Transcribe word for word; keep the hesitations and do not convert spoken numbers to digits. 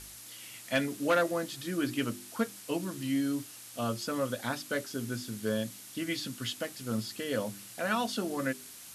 And what I wanted to do is give a quick overview of some of the aspects of this event, give you some perspective on scale, and I also wanted